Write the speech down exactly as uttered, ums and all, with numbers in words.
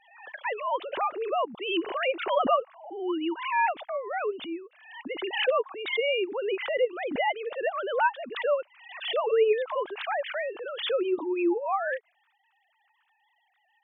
I also talk about being mindful about who you have around you. This is so cliche when they said it, my dad even said it on the last episode. Show me your closest five friends and I'll show you who you are.